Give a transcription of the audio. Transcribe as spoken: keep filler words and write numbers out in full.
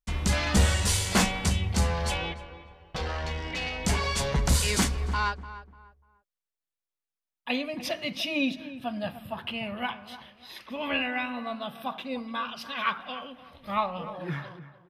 I even took the cheese from the fucking rats scrubbing around on the fucking mats.